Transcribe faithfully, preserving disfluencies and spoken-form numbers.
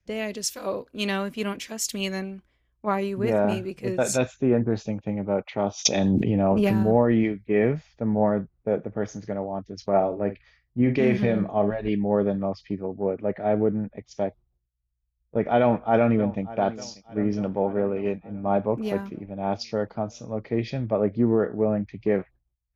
day I just felt, you know, if you don't trust me, then why are you with me? Yeah, that, Because that's the interesting thing about trust. And, you know, the yeah. more you give, the more that the person's going to want as well. Like you gave him Mhm. already more than most people would. Like I wouldn't expect, like I don't, I don't even think that's reasonable really in, in my book, like Yeah. to even ask for a constant location. But like you were willing to give